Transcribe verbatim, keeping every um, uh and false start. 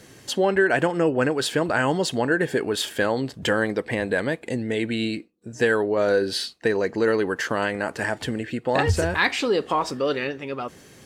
wondered, I don't know when it was filmed. I almost wondered if it was filmed during the pandemic and maybe there was, they like literally were trying not to have too many people on That's set. That's actually a possibility. I didn't think about